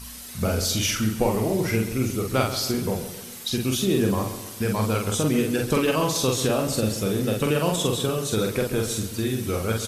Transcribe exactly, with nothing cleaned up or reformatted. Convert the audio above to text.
Ben, si je suis pas gros, j'ai plus de place, c'est bon. C'est aussi élémentaire que ça, mais la tolérance sociale s'est installée. La tolérance sociale, c'est la capacité de rester